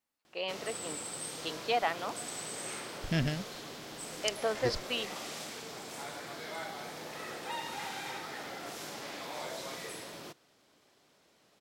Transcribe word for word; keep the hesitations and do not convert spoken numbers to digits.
que entre quien, quien quiera, ¿no? Uh-huh. Entonces, sí.